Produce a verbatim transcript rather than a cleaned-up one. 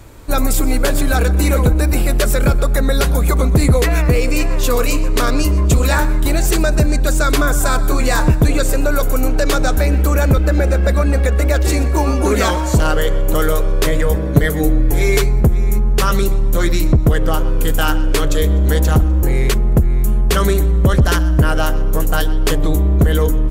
La Miss Universo y la retiro. Yo te dije de hace rato que me la cogió contigo. Baby, shorty, mami, chula. Quiero encima de mí toda esa masa tuya. Tú y yo haciéndolo con un tema de aventura. No te me despego ni aunque tenga chikungunya. Tú no sabes todo lo que yo me busqué. Mami, estoy dispuesto a que esta noche me echa. No me importa nada con tal que tú me lo